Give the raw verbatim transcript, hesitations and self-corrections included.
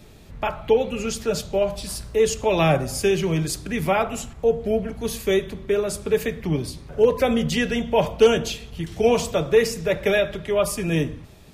para todos os transportes escolares, sejam eles privados ou públicos, feitos pelas prefeituras. Outra medida importante que consta desse decreto que eu assinei